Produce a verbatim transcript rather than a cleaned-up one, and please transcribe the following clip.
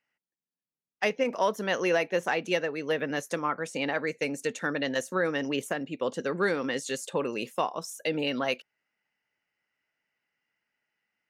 I think ultimately, like, this idea that we live in this democracy and everything's determined in this room and we send people to the room is just totally false. I mean, like,